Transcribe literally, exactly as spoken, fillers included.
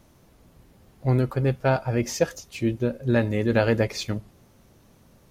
On ne connaît pas avec certitude l'année de la rédaction.